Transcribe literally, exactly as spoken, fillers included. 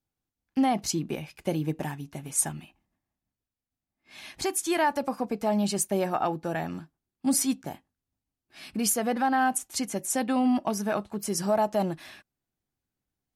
Ne příběh, který vyprávíte vy sami. Předstíráte pochopitelně, že jste jeho autorem. Musíte. Když se ve dvanáct třicet sedm ozve odkud si zhora ten